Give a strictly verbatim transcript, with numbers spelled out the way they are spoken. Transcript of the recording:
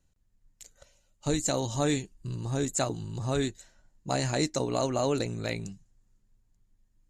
去就去，唔去就唔去，咪係度扭扭擰擰